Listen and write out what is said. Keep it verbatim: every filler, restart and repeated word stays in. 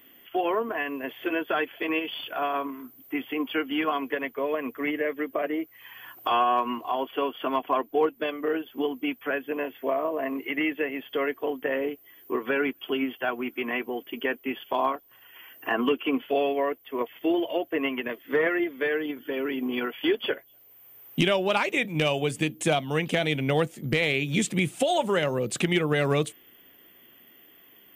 form, and as soon as I finish um, this interview, I'm going to go and greet everybody. Um, also, some of our board members will be present as well, and it is a historical day. We're very pleased that we've been able to get this far, and looking forward to a full opening in a very, very, very near future. You know, what I didn't know was that uh, Marin County and the North Bay used to be full of railroads, commuter railroads.